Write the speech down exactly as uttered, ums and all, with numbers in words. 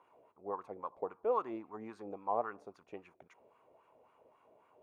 where we're talking about portability, we're using the modern sense of change of control.